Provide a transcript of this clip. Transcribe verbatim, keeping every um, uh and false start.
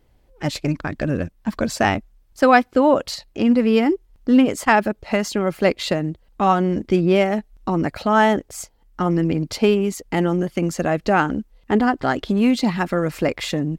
actually getting quite good at it, I've got to say. So I thought, end of year, let's have a personal reflection on the year, on the clients, on the mentees, and on the things that I've done. And I'd like you to have a reflection